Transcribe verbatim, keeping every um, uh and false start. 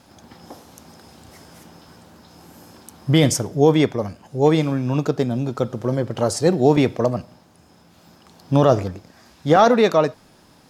B answer ஓவிய புலவன். ஓவிய நூலின் நுணுக்கத்தை நன்கு கற்று புலமை பெற்ற ஆசிரியர் ஓவிய புலவன். நூறாவது கேள்வி. யாருடைய கால